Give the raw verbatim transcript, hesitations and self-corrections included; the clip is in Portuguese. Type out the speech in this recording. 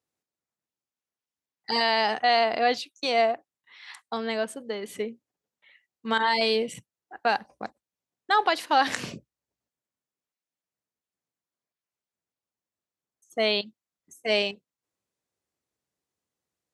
É, é, eu acho que é, é um negócio desse. Mas. Vá, vá. Não, pode falar. Sei, sei.